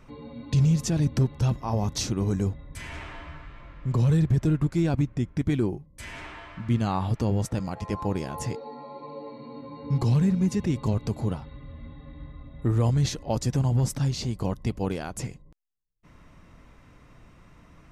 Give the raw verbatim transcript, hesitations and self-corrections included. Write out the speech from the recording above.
টিনের চালে ধূপধাপ আওয়াজ শুরু হলো। ঘরের ভেতরে ঢুকেই আবির দেখতে পেল বিনা আহত অবস্থায় মাটিতে পড়ে আছে। ঘরের মেঝেতেই গর্ত খোঁড়া। রমেশ অচেতন অবস্থায় সেই গর্তে পড়ে আছে।